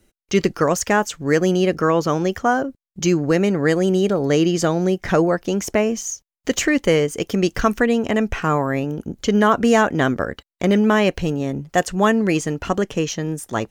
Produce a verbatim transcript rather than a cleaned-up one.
Do the Girl Scouts really need a girls-only club? Do women really need a ladies-only co-working space? The truth is, it can be comforting and empowering to not be outnumbered, and in my opinion, that's one reason publications like